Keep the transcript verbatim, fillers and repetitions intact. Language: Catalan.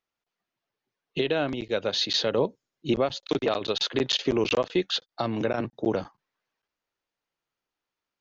Era amiga de Ciceró i va estudiar els escrits filosòfics amb gran cura.